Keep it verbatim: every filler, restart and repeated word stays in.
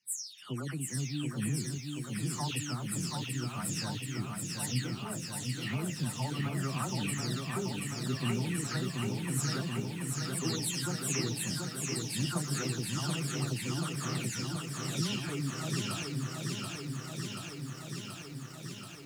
Celebrity interviews and news. You call the shots and call the podcast too. Now you can call them on your audience too. You can name your place and name correctly. You talk about the knowledge and the knowledge and the knowledge. You know how you talk about it.